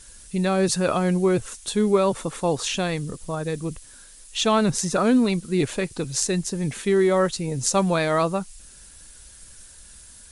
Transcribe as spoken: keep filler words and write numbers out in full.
He knows her own worth too well for false shame, replied Edward. Shyness is only the effect of a sense of inferiority in some way or other.